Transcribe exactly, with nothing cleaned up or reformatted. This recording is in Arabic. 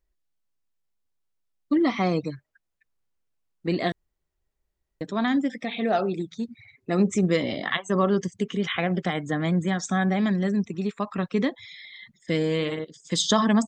كل حاجة بالأغاني. طب أنا عندي فكرة حلوة قوي ليكي. لو انت ب... عايزة برضو تفتكري الحاجات بتاعت زمان دي، عشان أنا دايما لازم تجيلي فقرة كده في في الشهر